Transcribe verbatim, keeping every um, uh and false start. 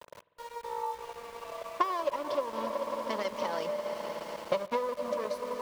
Hi, I'm Katie. And I'm Kelly. And if you're looking to